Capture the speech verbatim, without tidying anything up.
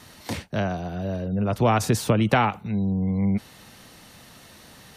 eh, nella tua sessualità mh,